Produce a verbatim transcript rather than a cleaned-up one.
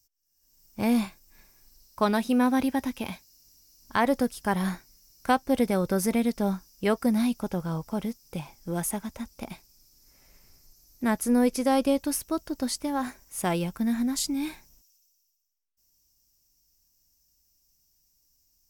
ええ、このひまわり畑、ある時からカップルで訪れると良くないことが起こるって噂が立って。夏の一大デートスポットとしては最悪な話ね。